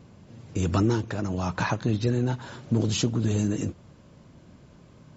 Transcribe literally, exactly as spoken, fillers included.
iyo bannaankana waa ka xaqiijinaynaa muqdisho gudaheedana